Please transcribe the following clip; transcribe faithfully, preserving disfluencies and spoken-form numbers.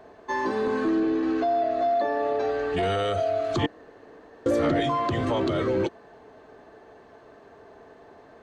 也才樱花白露。